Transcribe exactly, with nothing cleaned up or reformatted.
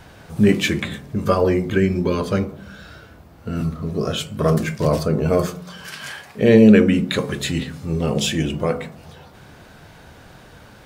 Nature Valley green bar thing, and I've got this brunch bar thing to have, and a wee cup of tea, and that'll see us back.